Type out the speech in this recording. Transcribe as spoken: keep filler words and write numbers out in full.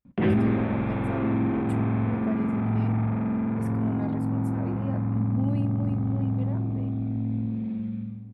Estoy pensando mucho. Me parece que es como una responsabilidad muy, muy, muy grande.